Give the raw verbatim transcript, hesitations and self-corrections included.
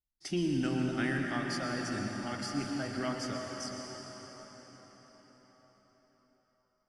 sixteen known iron oxides and oxyhydroxides.